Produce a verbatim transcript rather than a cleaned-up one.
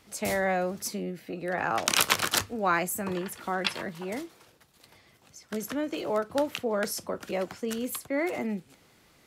tarot to figure out why some of these cards are here. So Wisdom of the Oracle for Scorpio, please, Spirit, and